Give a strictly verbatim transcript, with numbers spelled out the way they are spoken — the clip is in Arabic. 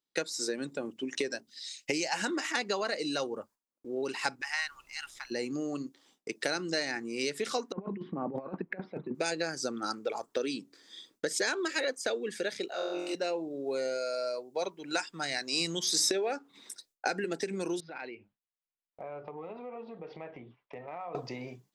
كبسة زي ما أنت ما بتقول كده، هي أهم حاجة ورق اللورة والحبهان والقرفة، الليمون، الكلام ده يعني هي في خلطة برضه اسمها بهارات الكبسة بتتباع جاهزة من عند العطارين، بس أهم حاجة تسوي الفراخ الأول كده و وبرضه اللحمة يعني إيه نُص سِوَى قبل ما ترمي الرز عليها. آآ طب بالنسبة للرز البسمتي تنقعه قد إيه؟